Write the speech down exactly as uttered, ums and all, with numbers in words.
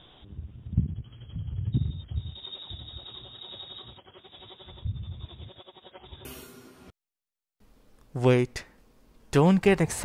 Wait, don't get excited.